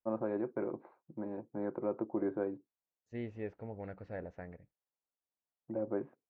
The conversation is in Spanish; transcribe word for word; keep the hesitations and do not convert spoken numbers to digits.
no lo sabía yo, pero uf, me, me dio otro dato curioso ahí. Sí, sí, es como una cosa de la sangre. Vea pues.